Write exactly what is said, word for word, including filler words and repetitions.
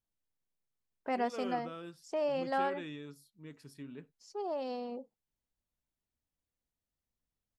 Sí, Pero la sí lo, verdad es sí, muy lo, chévere y es muy accesible. sí,